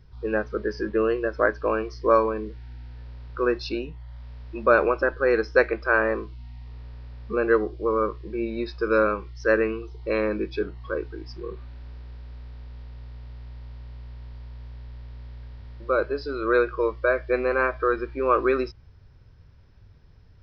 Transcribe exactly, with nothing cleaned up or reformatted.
and that's what this is doing. That's why it's going slow and glitchy. But once I play it a second time, Blender will be used to the settings and it should play pretty smooth. But this is a really cool effect. And then afterwards, if you want really